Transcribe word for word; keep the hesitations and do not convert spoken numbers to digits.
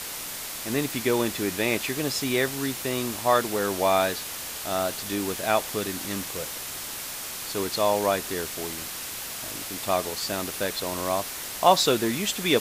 And then if you go into advanced, you're going to see everything hardware-wise uh, to do with output and input. So it's all right there for you. Uh, you can toggle sound effects on or off. Also, there used to be a